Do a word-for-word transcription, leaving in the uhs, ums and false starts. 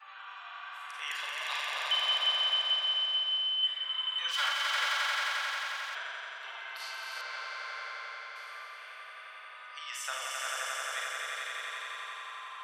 في خط أحمر يرجع هي السبب